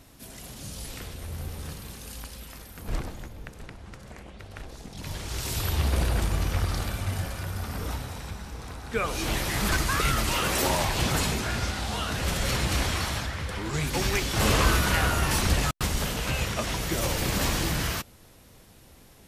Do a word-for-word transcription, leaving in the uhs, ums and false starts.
Go! Away! Up go!